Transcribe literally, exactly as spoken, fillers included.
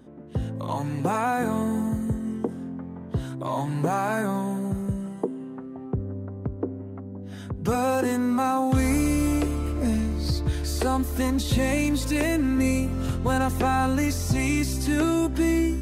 On my own, on my own. But in my weakness, something changed in me when I finally ceased to be